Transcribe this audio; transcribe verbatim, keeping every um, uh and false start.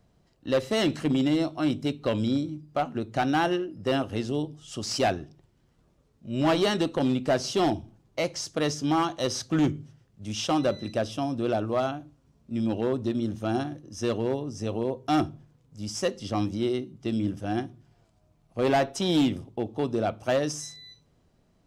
Les faits incriminés ont été commis par le canal d'un réseau social, moyen de communication expressément exclu du champ d'application de la loi numéro deux mille vingt zéro zéro un du sept janvier deux mille vingt relative au code de la presse